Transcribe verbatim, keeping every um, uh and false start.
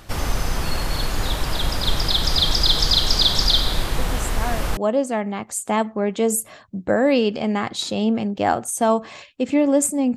What is our next step? We're just buried in that shame and guilt. So if you're listening